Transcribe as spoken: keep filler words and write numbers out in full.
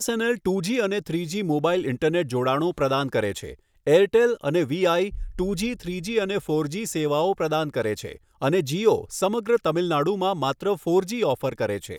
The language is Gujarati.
એલ ટુજી અને થ્રીજી મોબાઇલ ઇન્ટરનેટ જોડાણો પ્રદાન કરે છે. એરટેલ અને વીઆઇ ટુજી, થ્રીજી અને ફોરજી સેવાઓ પ્રદાન કરે છે અને જિઓ સમગ્ર તમિલનાડુમાં માત્ર ફોરજી ઓફર કરે છે.